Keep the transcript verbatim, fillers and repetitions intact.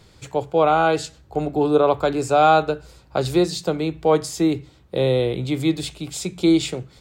corporais, como gordura localizada. Às vezes também pode ser é, indivíduos que se queixam